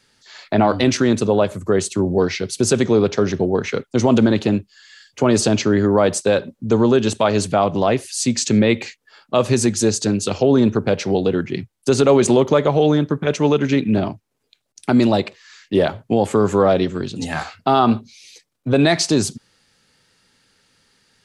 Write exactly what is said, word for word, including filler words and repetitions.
and our entry into the life of grace through worship, specifically liturgical worship. There's one Dominican twentieth century who writes that the religious, by his vowed life, seeks to make of his existence a holy and perpetual liturgy. Does it always look like a holy and perpetual liturgy? No. I mean, like, yeah, well, for a variety of reasons. Yeah. Um, the next is